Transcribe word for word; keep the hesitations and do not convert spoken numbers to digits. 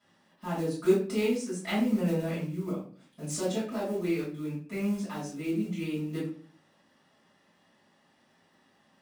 had as good taste as any milliner in Europe, and such a clever way of doing things as Lady Jane lived